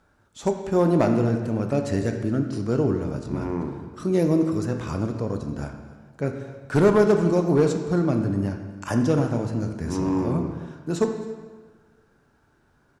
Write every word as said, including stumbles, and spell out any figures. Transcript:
속편이 만들어질 때마다 제작비는 두 배로 올라가지만 음. 흥행은 그것의 반으로 떨어진다. 그러니까 그럼에도 불구하고 왜 속편을 만드느냐? 안전하다고 생각돼서. 음. 근데 속